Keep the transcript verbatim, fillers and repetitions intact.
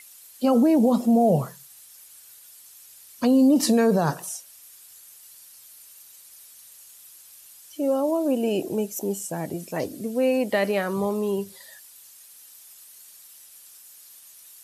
You're way worth more. And you need to know that. Tiwa, what really makes me sad is like the way Daddy and Mommy